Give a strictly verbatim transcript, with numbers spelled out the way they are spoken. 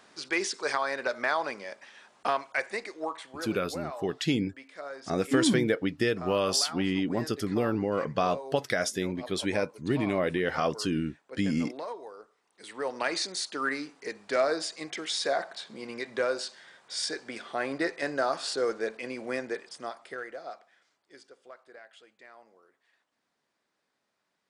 This is basically how I ended up mounting it. Um, I think it works really twenty fourteen. Well because uh, the first thing that we did was uh, we wanted to learn more about podcasting because we had really no idea how to but be. Then the lower is real nice and sturdy. It does intersect, meaning it does sit behind it enough so that any wind that it's not carried up is deflected actually downward.